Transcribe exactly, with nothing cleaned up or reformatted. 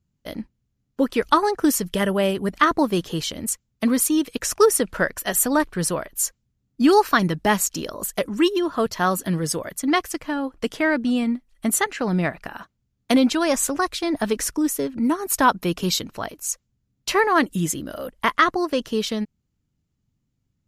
Book your all-inclusive getaway with Apple Vacations and receive exclusive perks at select resorts. You'll find the best deals at Riu Hotels and Resorts in Mexico, the Caribbean, and Central America, and enjoy a selection of exclusive non-stop vacation flights. Turn on easy mode at Apple Vacations.